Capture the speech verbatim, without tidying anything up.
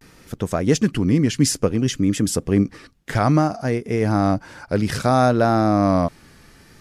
התופעה. יש נתונים, יש מספרים רשמיים שמספרים כמה ההליכה ל...